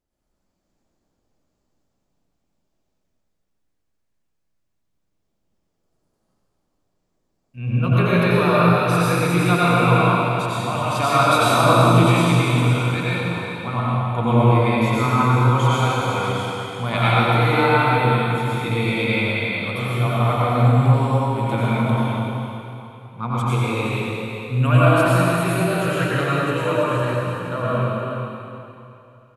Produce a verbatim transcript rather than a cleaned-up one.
No creo que te pueda, ese es difícil, pero no, bueno, se habla, se habla muchísimo de pero bueno, como lo que mencionan cosas, pues, bueno, aletea, eh, otros lados del mundo, el terremoto, vamos, que no era ese significado, pero se quedó mucho, pero,